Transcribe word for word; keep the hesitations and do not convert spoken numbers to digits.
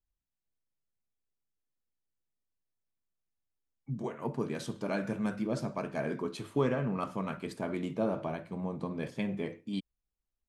Bueno, podrías optar a alternativas a aparcar el coche fuera, en una zona que está habilitada para que un montón de gente